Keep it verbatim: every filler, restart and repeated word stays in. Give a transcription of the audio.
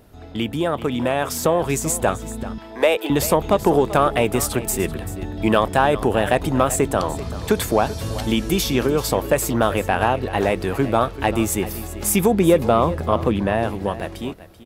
Les billes en polymère sont résistants, mais ils ne sont pas pour autant indestructibles. Une entaille pourrait rapidement s'étendre. Toutefois, les déchirures sont facilement réparables à l'aide de rubans adhésifs. Si vos billets de banque, en polymère ou en papier,